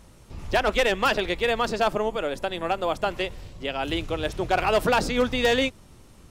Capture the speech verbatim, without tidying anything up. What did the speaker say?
Ya no quieren más, el que quiere más es Aphromoo, pero le están ignorando bastante. Llega Link con el stun cargado, flash y ulti de Link.